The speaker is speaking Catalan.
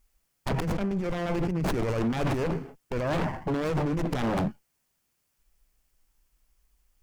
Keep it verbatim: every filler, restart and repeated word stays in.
Aquesta millora en la definició de la imatge, però, no és l'únic canvi.